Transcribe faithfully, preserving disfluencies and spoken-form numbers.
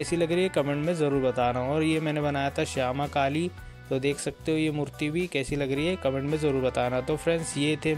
कैसी लग रही है कमेंट में ज़रूर बताना। और ये मैंने बनाया था श्यामा काली, तो देख सकते हो ये मूर्ति भी कैसी लग रही है कमेंट में ज़रूर बताना। तो फ्रेंड्स ये थे